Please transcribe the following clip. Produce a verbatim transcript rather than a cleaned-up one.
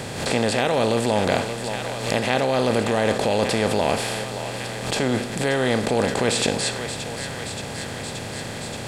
in is how do I live longer? And how do I live a greater quality of life? Two very important questions.